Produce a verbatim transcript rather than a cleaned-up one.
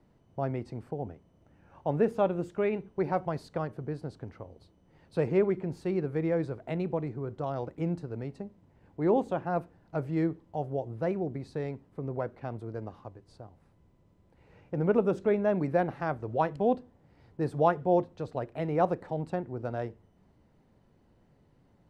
my meeting for me. On this side of the screen, we have my Skype for Business controls. So here we can see the videos of anybody who are dialed into the meeting. We also have a view of what they will be seeing from the webcams within the hub itself. In the middle of the screen then, we then have the whiteboard. This whiteboard, just like any other content within a